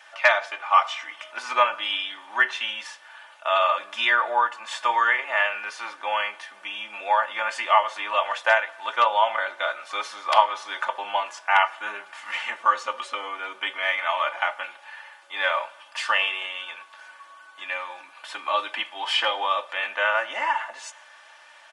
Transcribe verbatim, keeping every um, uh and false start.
casted Hot Streak. This is going to be Richie's uh, gear origin story, and this is going to be more, you're going to see obviously a lot more static. Look how long my hair's gotten. So this is obviously a couple months after the first episode of the Big Bang and all that happened. You know, training and, you know, some other people show up, and uh, yeah, I just...